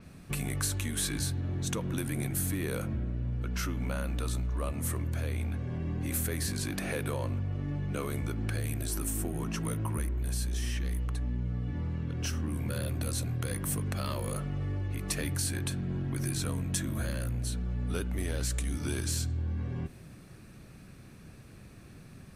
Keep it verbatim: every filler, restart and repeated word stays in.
Making excuses. Stop living in fear. A true man doesn't run from pain. He faces it head on, knowing that pain is the forge where greatness is shaped. A true man doesn't beg for power. He takes it with his own two hands. Let me ask you this.